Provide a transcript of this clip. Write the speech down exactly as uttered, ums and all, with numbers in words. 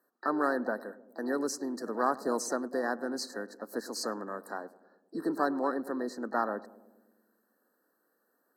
I'm Ryan Becker, and you're listening to the Rock Hill Seventh-day Adventist Church Official Sermon Archive. You can find more information about our